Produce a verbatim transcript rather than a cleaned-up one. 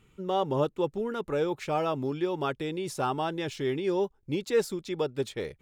માં મહત્ત્વપૂર્ણ પ્રયોગશાળા મૂલ્યો માટેની સામાન્ય શ્રેણીઓ નીચે સૂચિબદ્ધ છે.